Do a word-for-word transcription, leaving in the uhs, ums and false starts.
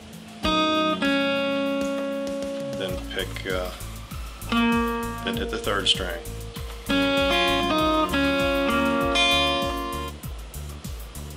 Then pick, uh, then hit the third string.